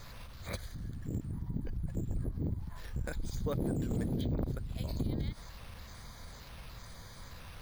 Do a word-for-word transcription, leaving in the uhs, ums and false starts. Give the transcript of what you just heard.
I just love the dimension of that.